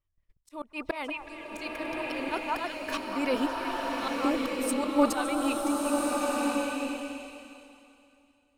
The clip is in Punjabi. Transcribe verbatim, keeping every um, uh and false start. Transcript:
ਛੋਟੀ ਭੈਣ, ਜੇਕਰ ਤੂੰ ਇੰਨਾ ਖਾਂਦੀ ਰਹੀ ਤਾਂ ਤੂੰ ਜ਼ਰੂਰ ਹੋ ਜਾਵੇਂਗੀ।